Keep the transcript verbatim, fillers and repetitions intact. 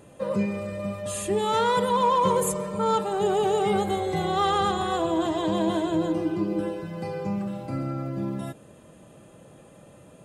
Shadows cover the land.